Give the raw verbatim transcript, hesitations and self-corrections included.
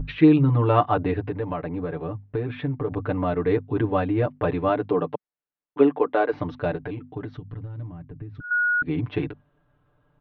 റഷ്യയിൽ നിന്നുള്ള അദ്ദേഹത്തിന്റെ മടങ്ങിവരവ് പേർഷ്യൻ പ്രഭുക്കന്മാരുടെ ഒരു വലിയ പരിവാരത്തോടൊപ്പം മുഗൾ കൊട്ടാര സംസ്കാരത്തിൽ ഒരു സുപ്രധാന മാറ്റത്തെ സൂചിപ്പിക്കുകയും ചെയ്തു.